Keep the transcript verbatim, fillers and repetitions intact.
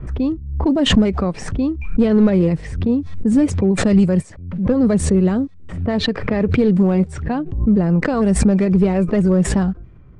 Kuba Szmajkowski, Jan Majewski, Zespół Felivers, Don Wasyla, Staszek Karpiel-Błecka, Blanka oraz Mega Gwiazda z U S A.